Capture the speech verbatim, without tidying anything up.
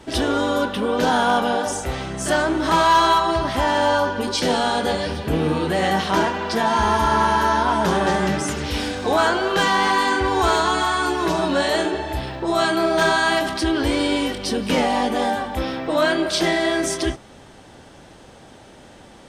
Two true lovers somehow will help each other through their hard times. One man, one woman, one life to live together, one chance to